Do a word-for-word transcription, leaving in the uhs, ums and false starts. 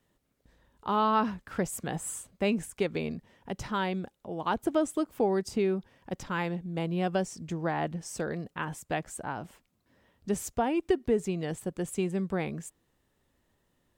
Ah, Christmas, Thanksgiving, a time lots of us look forward to, a time many of us dread certain aspects of. Despite the busyness that the season brings,